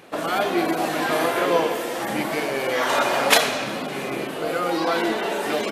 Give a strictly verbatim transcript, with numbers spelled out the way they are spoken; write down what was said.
Y de un momento a otro vi que, pero igual